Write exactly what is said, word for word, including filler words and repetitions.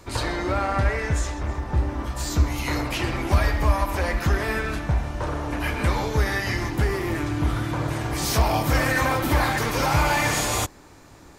Two eyes, so you can wipe off that grin and know where you've been. It's all been a pack of lies.